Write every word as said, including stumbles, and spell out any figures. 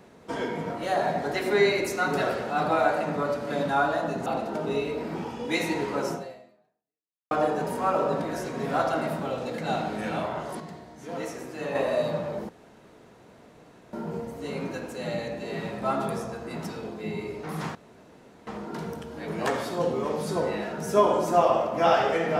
Yeah, but if we, it's not yeah. like I can go to play in Ireland, it's going to be busy because the others that follow the music, they not only follow the club, you know. So this is the thing that uh, the boundaries that need to be. We hope so, we hope so. Yeah. So, so, Guy,